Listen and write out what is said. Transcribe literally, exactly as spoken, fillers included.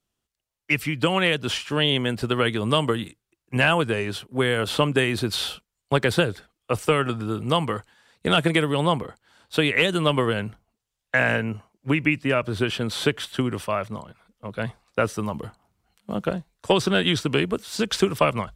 if you don't add the stream into the regular number, nowadays, where some days it's, like I said, a third of the number, you're not going to get a real number. So you add the number in, and we beat the opposition six two to five nine, okay? That's the number. Okay. Closer than it used to be, but six two to five nine.